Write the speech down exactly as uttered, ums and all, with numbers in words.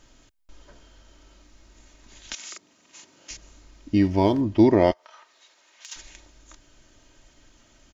иван дурак